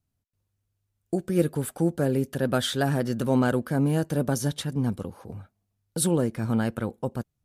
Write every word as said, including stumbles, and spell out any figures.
Upírku v kúpeli treba šľahať dvoma rukami a treba začať na bruchu. Zulejka ho najprv opatrne